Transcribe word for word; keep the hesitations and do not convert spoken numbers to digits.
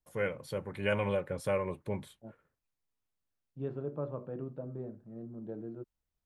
fuera, o sea, porque ya no le alcanzaron los puntos. Ah, y eso le pasó a Perú también en el Mundial del dos.